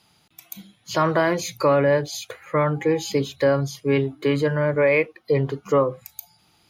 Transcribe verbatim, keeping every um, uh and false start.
Sometimes collapsed frontal systems will degenerate into trough.